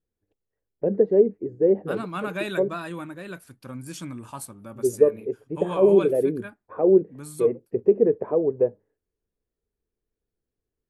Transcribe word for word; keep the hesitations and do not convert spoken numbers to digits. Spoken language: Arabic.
فانت شايف ازاي احنا انا ما انا جاي لك بيحصل. بقى، ايوه انا جاي لك في الترانزيشن اللي حصل ده، بس بالظبط، يعني في هو هو تحول غريب، الفكره. تحول. يعني بالظبط. تفتكر التحول ده